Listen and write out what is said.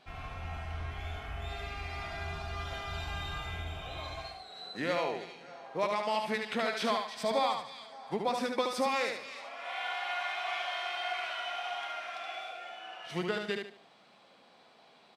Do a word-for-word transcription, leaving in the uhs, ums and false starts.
Yo, Ragamuffin Culture, ça va? Vous passez une bonne soirée? Je vous donne des...